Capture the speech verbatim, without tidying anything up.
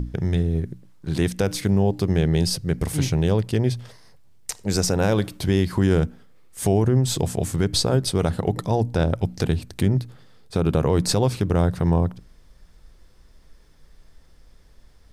met leeftijdsgenoten, met mensen met professionele kennis. Dus dat zijn eigenlijk twee goede forums of, of websites waar je ook altijd op terecht kunt. Zou je daar ooit zelf gebruik van maken?